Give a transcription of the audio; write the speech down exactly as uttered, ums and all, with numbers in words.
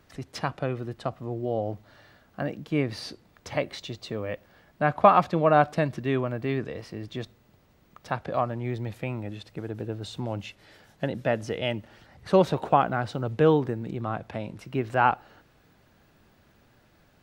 they tap over the top of a wall, and it gives texture to it. Now, quite often what I tend to do when I do this is just tap it on and use my finger just to give it a bit of a smudge, and it beds it in. It's also quite nice on a building that you might paint to give that